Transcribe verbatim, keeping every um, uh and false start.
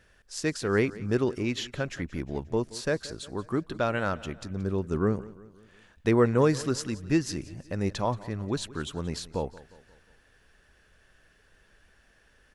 Six or eight middle-aged country people of both sexes were grouped about an object in the middle of the room. They were noiselessly busy, and they talked in whispers when they spoke.